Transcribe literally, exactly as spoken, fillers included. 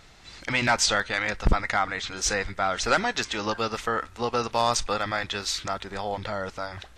I mean, not Star Camp. You have to find the combination of the save and power. So I might just do a little bit of the fir- a little bit of the boss, but I might just not do the whole entire thing.